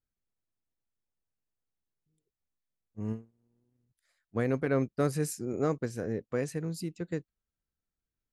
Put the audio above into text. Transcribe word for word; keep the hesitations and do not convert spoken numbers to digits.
Mm, Bueno, pero entonces, no, pues eh, puede ser un sitio que